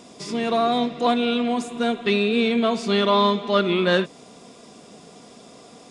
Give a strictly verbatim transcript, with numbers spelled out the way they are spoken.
صراط المستقيم صراط الذين